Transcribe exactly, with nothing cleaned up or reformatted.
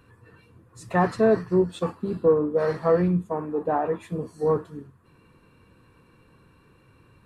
Scattered groups of people were hurrying from the direction of Worton.